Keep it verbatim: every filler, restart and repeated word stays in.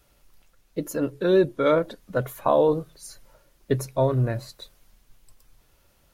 It's an ill bird that fouls its own nest.